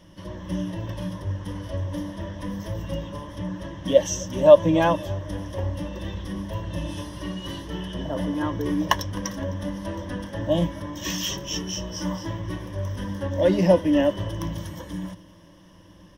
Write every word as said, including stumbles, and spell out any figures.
Yes, you helping out? You helping out, baby? Hey? Are you helping out?